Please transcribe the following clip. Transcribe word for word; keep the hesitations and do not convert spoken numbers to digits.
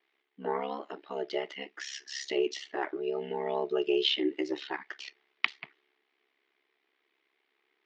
Moral apologetics states that real moral obligation is a fact.